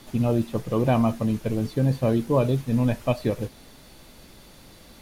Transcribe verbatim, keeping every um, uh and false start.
sino dicho programa con intervenciones habituales en un espacio reservado.